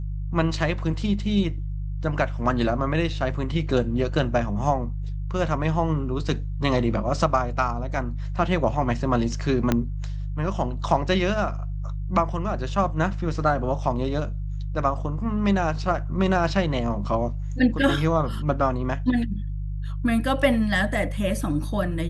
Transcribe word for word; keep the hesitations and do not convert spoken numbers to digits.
มันใช้พื้นที่ที่จำกัดของมันอยู่แล้วมันไม่ได้ใช้พื้นที่เกินเยอะเกินไปของห้องเพื่อทำให้ห้องรู้สึกยังไงดีแบบว่าสบายตาแล้วกันถ้าเทียบกับห้อง maximalist คือมันมันก็ของของจะเยอะอะบางคนก็อาจจะชอบนะฟิลสไตล์แบบว่าของเยอะๆแต่บางคนก็ไม่น่าใช่ไม่น่าใช่แนวของเขาอะมันก็คุณเป็นคิดว่ามันแบบนี้ไหม มันมันก็เป็นแล้วแต่เทสของคนนะ